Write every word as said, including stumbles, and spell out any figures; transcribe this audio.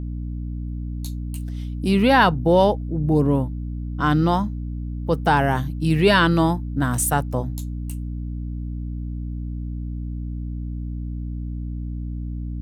iri abụọ ugboro anọ pụtara iri anọ na asatọ.